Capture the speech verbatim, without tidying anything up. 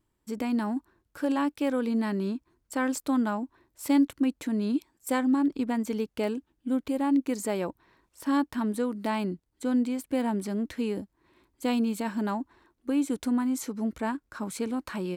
जिदाइनआव खोला केर'लिनानि चार्ल्सटनआव saint मैथ्युनि German evangelical Lutheran गिर्जायाव सा थामजौ दाइन जन्दिस बेरामजों थैयो, जायनि जाहोनाव बै जथुमानि सुबुंफ्रा खावसेल' थायो।